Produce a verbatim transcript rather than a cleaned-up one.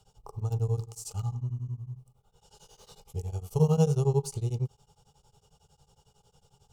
Komm mal nur zusammen, wer vor so Leben